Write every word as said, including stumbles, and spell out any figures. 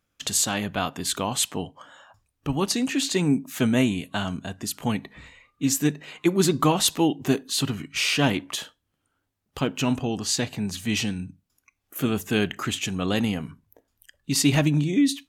to say about this gospel. But what's interesting for me um, at this point is that it was a gospel that sort of shaped Pope John Paul the Second's vision for the third Christian millennium. You see, having used